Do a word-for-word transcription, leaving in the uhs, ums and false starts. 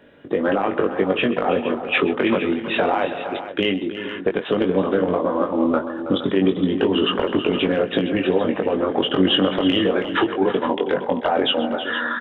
Il tema è l'altro, il tema centrale, quello che dicevo prima, dei salari, degli stipendi. Le persone devono avere un, un, uno stipendio dignitoso, soprattutto le generazioni più giovani che vogliono costruirsi una famiglia, avere un futuro, devono poter contare su un,